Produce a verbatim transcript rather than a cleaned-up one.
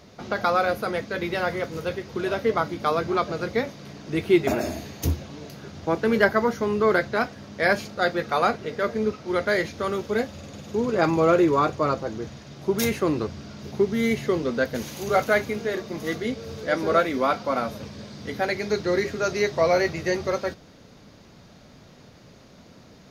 একটা কালার আছে, আমি একটা ডিজাইন আগে আপনাদেরকে খুলে দেখাই, বাকি কালারগুলো আপনাদেরকে দেখিয়ে দিব। প্রথমেই দেখাবো সুন্দর একটা অ্যাশ টাইপের কালার, এটাও কিন্তু পুরোটা স্টোনের উপরে ফুল এমব্রয়ডারি ওয়ার্ক করা থাকবে, খুবই সুন্দর খুবই সুন্দর। দেখেন পুরাটাই কিন্তু এরকম হেভি এমব্রয়ডারি ওয়ার্ক করা আছে, এখানে কিন্তু জরি সুতা দিয়ে কলারে ডিজাইন করা থাকে।